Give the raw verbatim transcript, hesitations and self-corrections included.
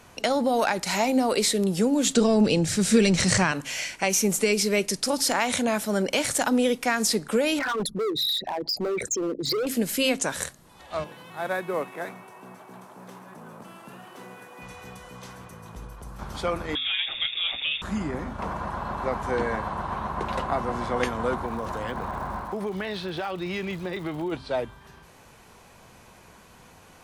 Elbo uit Heino is een jongensdroom in vervulling gegaan. Hij is sinds deze week de trotse eigenaar van een echte Amerikaanse Greyhound-bus uit negentien zevenenveertig. Oh, hij rijdt door, kijk. Zo'n energie, hè? Dat, uh, ah, dat is alleen al leuk om dat te hebben. Hoeveel mensen zouden hier niet mee vervoerd zijn?